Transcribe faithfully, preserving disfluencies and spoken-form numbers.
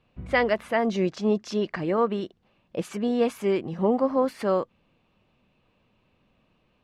さんがつさんじゅういちにち火曜日、エスビーエス 日本語放送